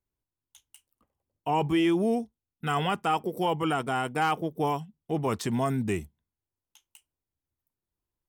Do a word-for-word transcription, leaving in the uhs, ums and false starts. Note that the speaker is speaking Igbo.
Ọ bụ iwu na nwata akwụkwọ ọbụla ga-aga akwụkwọ ụbọchị Mọnde?